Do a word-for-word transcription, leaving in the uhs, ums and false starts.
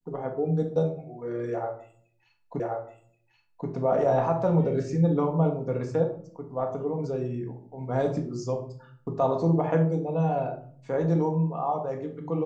كنت بحبهم جدا، ويعني كنت يعني كنت بقى يعني حتى المدرسين اللي هم المدرسات كنت بعتبرهم زي امهاتي بالظبط. كنت على طول بحب ان انا في عيد الام اقعد اجيب لكل